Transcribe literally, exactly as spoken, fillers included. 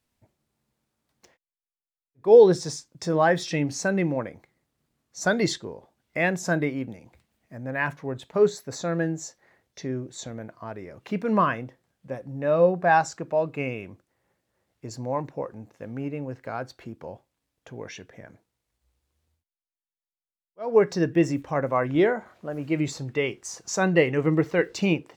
The goal is to, to live stream Sunday morning, Sunday school, and Sunday evening, and then afterwards post the sermons to sermon audio. Keep in mind that no basketball game is more important than meeting with God's people to worship Him. Well, we're to the busy part of our year. Let me give you some dates. Sunday, November thirteenth,